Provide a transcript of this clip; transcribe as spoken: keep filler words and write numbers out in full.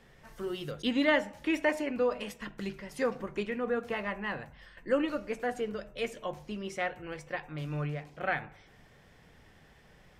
fluidos. Y dirás, ¿qué está haciendo esta aplicación? Porque yo no veo que haga nada. Lo único que está haciendo es optimizar nuestra memoria RAM.